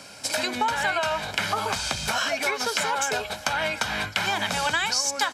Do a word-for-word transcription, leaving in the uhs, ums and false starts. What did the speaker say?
You both, hello. Oh, you're so sexy. Yeah, when I stuff